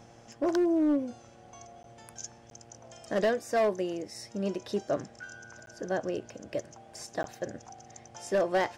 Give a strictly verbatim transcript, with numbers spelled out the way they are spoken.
Woohoo! Now don't sell these, you need to keep them, so that way you can get stuff and sell that